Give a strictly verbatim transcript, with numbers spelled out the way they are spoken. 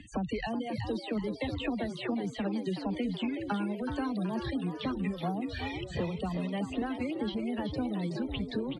Santé alerte sur des perturbations des services de santé dues à un retard dans l'entrée du carburant. Ces retards menacent l'arrêt des générateurs dans les hôpitaux.